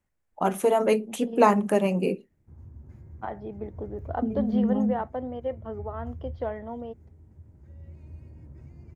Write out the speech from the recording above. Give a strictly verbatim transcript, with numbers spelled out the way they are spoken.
और फिर हम एक ट्रिप जी प्लान करेंगे। हाँ जी, बिल्कुल बिल्कुल। अब तो जीवन हम्म, व्यापन मेरे भगवान के चरणों में।